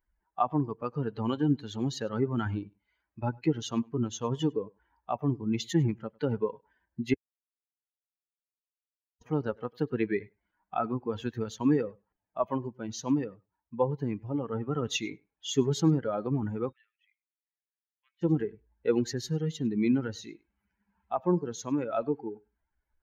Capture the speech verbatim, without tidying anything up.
आपणको पाखरे धनजनित समस्या रहिबो नाही। भाग्यर संपूर्ण सहयोग आपणको निश्चय ही प्राप्त हेबो। जे सफलता प्राप्त करिवे। आगो को आसुथिबा समय आपणको पई समय बहुत ही भल रहिबार अछि। शुभ समय आगमन हेबा। पंचम एवं शेष रही मीन राशि। आपणकर समय आगो को